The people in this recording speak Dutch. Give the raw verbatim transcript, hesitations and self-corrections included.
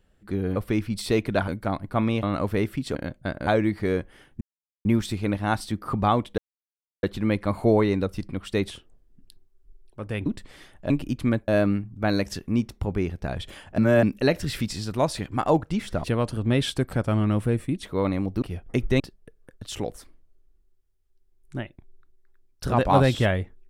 Uh, O V-fiets, zeker daar kan, kan meer dan een O V-fiets. Uh, uh, huidige, nieuwste generatie is natuurlijk gebouwd dat, dat je ermee kan gooien en dat je het nog steeds wat denkt. Doet. En uh, iets met um, bij elektrisch niet proberen thuis. En uh, elektrische fiets is dat lastiger, maar ook diefstal. Weet je wat er het meest stuk gaat aan een O V-fiets? Gewoon helemaal doekje. Ik denk het slot. Nee. Trapas. Wat, wat denk jij?